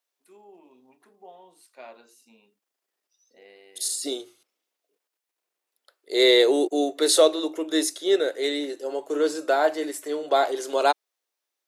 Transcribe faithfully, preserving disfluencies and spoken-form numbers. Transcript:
muito, muito bons, cara, assim. É... Sim. É, o, o pessoal do, do Clube da Esquina, ele, é uma curiosidade, eles têm um bar, eles moravam